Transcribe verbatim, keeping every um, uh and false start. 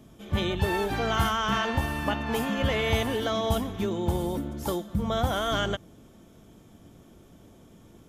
ให้ลูกหลานบัดนี้เล่นลอนอยู่สุขมา